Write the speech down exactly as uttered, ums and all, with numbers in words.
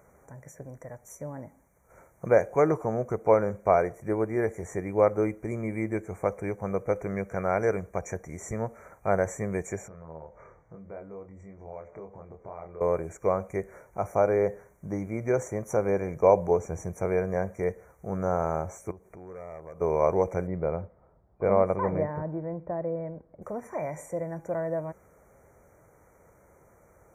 anche sull'interazione. Vabbè, quello comunque poi lo impari. Ti devo dire che se riguardo i primi video che ho fatto io quando ho aperto il mio canale ero impacciatissimo, adesso invece sono bello disinvolto, quando parlo riesco anche a fare dei video senza avere il gobbo, cioè senza avere neanche una struttura, vado a ruota libera. Però come fai a diventare, come fai a essere naturale davanti?